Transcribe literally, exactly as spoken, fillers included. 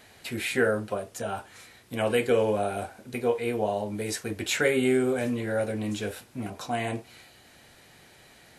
too sure, but uh, you know, they go uh, they go AWOL and basically betray you and your other ninja, you know, clan.